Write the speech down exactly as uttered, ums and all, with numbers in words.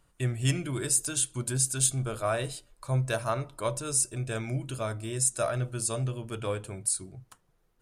Im hinduistisch-buddhistischen Bereich kommt der Hand Gottes in der Mudra-Geste eine besondere Bedeutung zu.